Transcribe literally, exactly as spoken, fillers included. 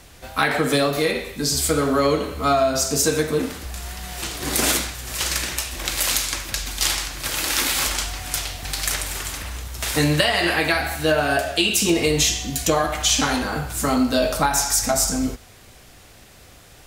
iPrevail gate. This is for the road uh, specifically. And then I got the eighteen inch dark china from the Classics Custom.